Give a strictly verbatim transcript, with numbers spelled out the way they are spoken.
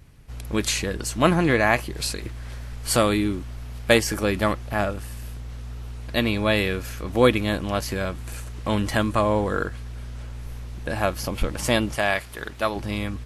which is one hundred accuracy. So you basically don't have any way of avoiding it unless you have own tempo or have some sort of sand attack or double team.